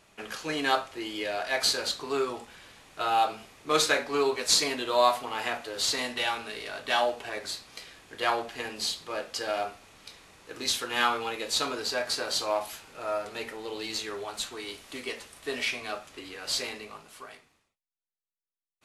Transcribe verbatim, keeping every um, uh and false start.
and clean up the uh, excess glue. Um, most of that glue will get sanded off when I have to sand down the uh, dowel pegs or dowel pins, but uh, at least for now we want to get some of this excess off, uh, make it a little easier once we do get to finishing up the uh, sanding on the frame.